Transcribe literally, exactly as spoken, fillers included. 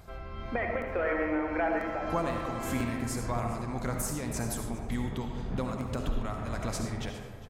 Beh, questo è un, un grande disagio. Qual è il confine che separa una democrazia in senso compiuto da una dittatura della classe dirigente?